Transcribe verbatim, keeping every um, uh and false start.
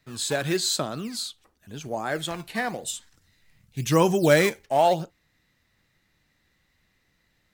and set his sons and his wives on camels. He drove away all